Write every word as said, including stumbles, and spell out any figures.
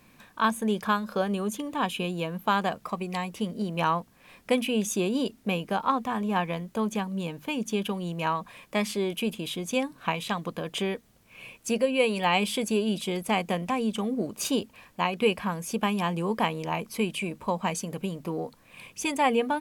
阿斯利康和牛津大学研发的 COVID 十九 疫苗。根据协议，每个澳大利亚人都将免费接种疫苗，但是具体时间还尚不得知。几个月以来，世界一直在等待一种武器来对抗西班牙流感以来最具破坏性的病毒。现在联邦